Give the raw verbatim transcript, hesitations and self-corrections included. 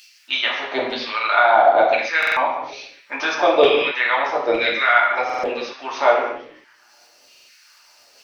y ya fue que empezó a, a crecer, ¿no? Entonces cuando llegamos a tener la, la segunda sucursal,